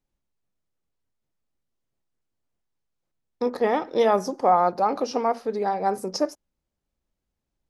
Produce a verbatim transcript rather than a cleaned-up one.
Okay, ja, super. Danke schon mal für die ganzen Tipps.